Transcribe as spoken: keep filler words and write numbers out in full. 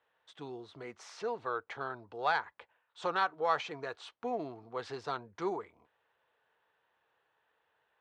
Stools made Silver turn black, so not washing that spoon was his undoing.